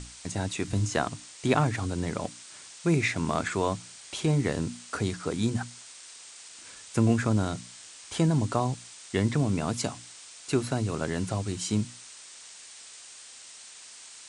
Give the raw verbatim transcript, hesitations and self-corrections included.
大家去分享第二章的内容。为什么说天人可以合一呢？曾公说呢，天那么高，人这么渺小，就算有了人造卫星，